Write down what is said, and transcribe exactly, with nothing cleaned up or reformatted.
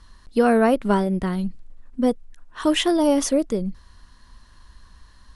You are right, Valentine. But how shall I ascertain?